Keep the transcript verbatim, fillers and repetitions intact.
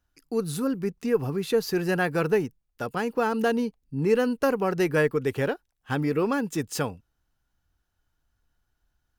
उज्ज्वल वित्तीय भविष्य सिर्जना गर्दै तपाईँको आम्दानी निरन्तर बढ्दै गएको देखेर हामी रोमाञ्चित छौँ!